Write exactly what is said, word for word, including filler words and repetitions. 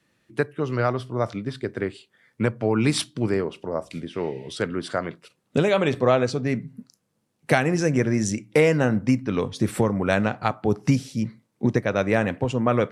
τέτοιος μεγάλος πρωταθλητής και τρέχει. Είναι πολύ σπουδαίος πρωταθλητής ο Σερ Λούις Χάμιλτον. Δεν λέγαμε τις προάλλες ότι κανείς δεν κερδίζει έναν τίτλο στη Φόρμουλα ένα, αποτύχει ούτε κατά διάνοια. Πόσο μάλλον